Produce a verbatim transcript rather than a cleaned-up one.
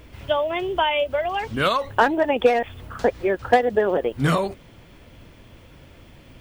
Stolen by a burglar? Nope. I'm going to guess cre- your credibility. No.